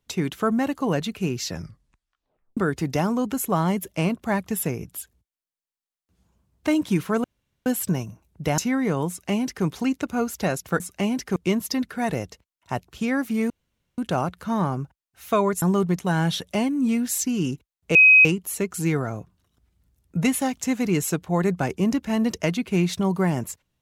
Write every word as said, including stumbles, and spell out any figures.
Institute for Medical Education. Remember to download the slides and practice aids. Thank you for listening. Download materials and complete the post-test for and instant credit at peerview.com forward download slash NUC eight sixty. This activity is supported by independent educational grants